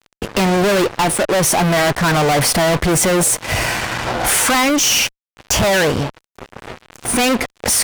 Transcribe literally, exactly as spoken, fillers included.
in really effortless Americana lifestyle pieces. French terry. Think